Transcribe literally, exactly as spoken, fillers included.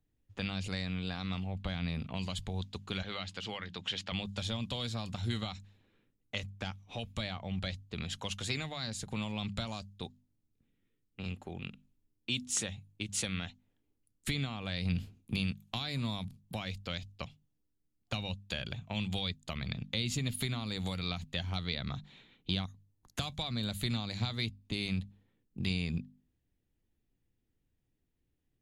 naisleijonille M M-hopea, niin oltaisiin puhuttu kyllä hyvästä suorituksesta, mutta se on toisaalta hyvä, että hopea on pettymys, koska siinä vaiheessa, kun ollaan pelattu niin kuin itse itsemme finaaleihin, niin ainoa vaihtoehto tavoitteelle on voittaminen. Ei sinne finaaliin voida lähteä häviämään. Ja tapa, millä finaali hävittiin, niin